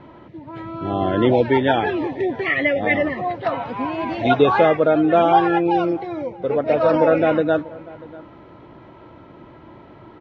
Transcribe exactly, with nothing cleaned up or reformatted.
Nah, ini mobilnya. Di Desa Berandang, perbatasan Berandang dengan